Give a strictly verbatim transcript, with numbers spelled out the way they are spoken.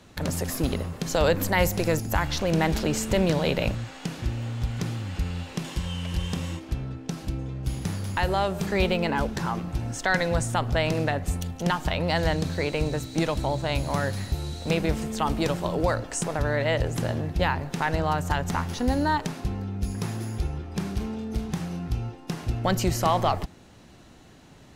I'm gonna succeed. So it's nice because it's actually mentally stimulating. I love creating an outcome, starting with something that's nothing and then creating this beautiful thing, or maybe if it's not beautiful, it works, whatever it is. And yeah, finding a lot of satisfaction in that. Once you solve that